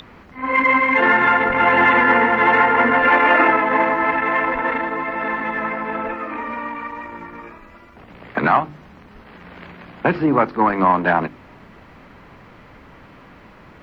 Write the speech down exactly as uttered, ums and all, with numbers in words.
And now, let's see what's going on down at